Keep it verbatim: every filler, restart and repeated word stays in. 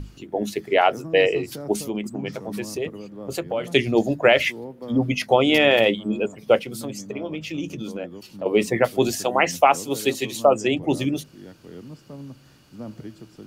que vão ser criadas até possivelmente esse momento acontecer, você pode ter de novo um crash, e o Bitcoin é, e os criptoativos são extremamente líquidos, né? Talvez seja a posição mais fácil de você se desfazer, inclusive nos